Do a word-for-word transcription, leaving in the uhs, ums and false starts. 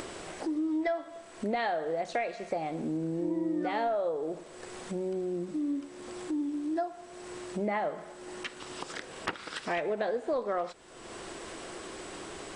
No. No, that's right, she's saying no. No. No. Alright, what about this little girl?